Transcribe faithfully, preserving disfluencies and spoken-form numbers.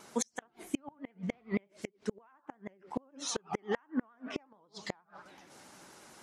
dimostrazione venne effettuata nel corso dell'anno anche a Mosca.